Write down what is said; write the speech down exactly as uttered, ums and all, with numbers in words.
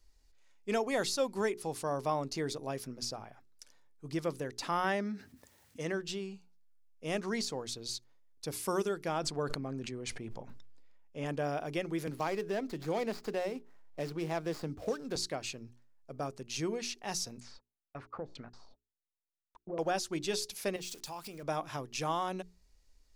You know, we are so grateful for our volunteers at Life in Messiah, who give of their time, energy, and resources to further God's work among the Jewish people. And uh, again, we've invited them to join us today as we have this important discussion about the Jewish essence of Christmas. Well, Wes, we just finished talking about how John